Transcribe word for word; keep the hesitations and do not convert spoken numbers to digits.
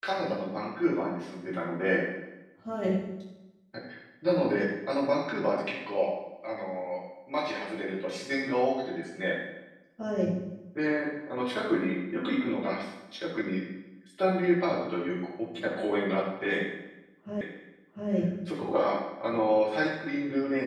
カナダのバンクーバーに住んでたので、はい。はい。なので、あの、バンクーバーって結構、あの、街外れると自然が多くてですね、はい。で、あの、近くに、よく行くのが、近くにスタンリーパークという大きな公園があって、はい。はい。そこが、あの、サイクリングレ